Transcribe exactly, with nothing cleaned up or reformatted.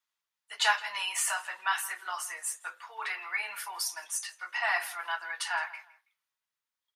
The Japanese suffered massive losses but poured in reinforcements to prepare for another attack.